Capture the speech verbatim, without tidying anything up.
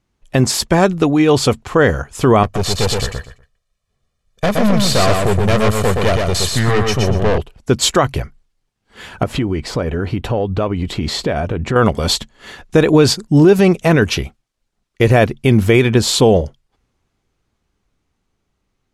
and sped the wheels of prayer throughout this district. Evan himself would never forget the spiritual bolt that struck him. A few weeks later, he told W T Stead, a journalist, that it was living energy. It had invaded his soul.